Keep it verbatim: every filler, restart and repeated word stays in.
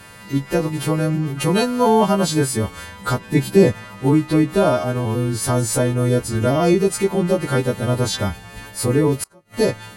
行った時、去年、去年の話ですよ。買ってきて、置いといた、あの、山菜のやつ、ラー油で漬け込んだって書いてあったな、確か。それを使って、